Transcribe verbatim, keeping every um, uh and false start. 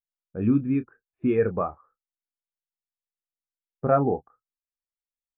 Людвиг Фейербах. Пролог.